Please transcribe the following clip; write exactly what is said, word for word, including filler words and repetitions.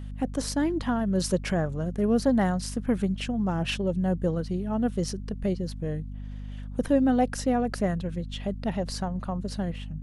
At the same time as the traveller, there was announced the provincial marshal of nobility on a visit to Petersburg, with whom Alexey Alexandrovitch had to have some conversation.